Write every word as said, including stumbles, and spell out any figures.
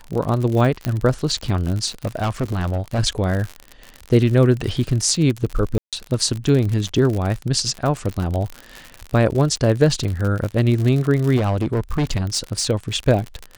were on the white and breathless countenance of Alfred Lamel, Esquire. They denoted that he conceived the purpose of subduing his dear wife, Missus Alfred Lamel, by at once divesting her of any lingering reality or pretense of self-respect.